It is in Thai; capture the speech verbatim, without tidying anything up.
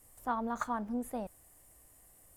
ซ้อมละครเพิ่งเสร็จ